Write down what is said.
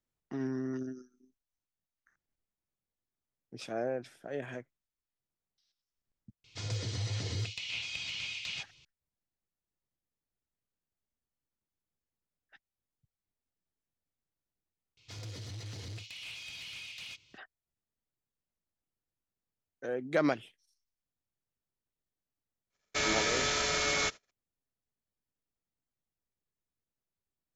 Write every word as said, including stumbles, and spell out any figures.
مم، مش عارف اي حاجة. آه، الجمل. امال ايه؟